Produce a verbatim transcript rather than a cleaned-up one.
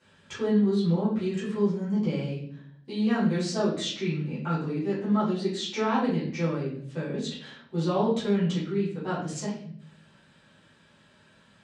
Twin was more beautiful than the day, the younger so extremely ugly that the mother's extravagant joy at the first was all turned to grief about the second.